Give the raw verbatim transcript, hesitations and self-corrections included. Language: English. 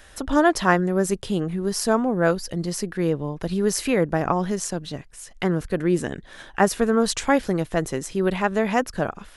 Once upon a time there was a king who was so morose and disagreeable that he was feared by all his subjects, and with good reason, as for the most trifling offences he would have their heads cut off.